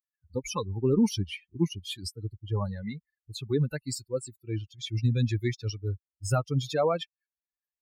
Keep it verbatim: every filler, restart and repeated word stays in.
do przodu, w ogóle ruszyć, ruszyć z tego typu działaniami. Potrzebujemy takiej sytuacji, w której rzeczywiście już nie będzie wyjścia, żeby zacząć działać.